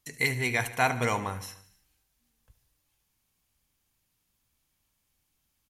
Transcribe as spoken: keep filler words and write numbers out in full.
Es de gastar bromas.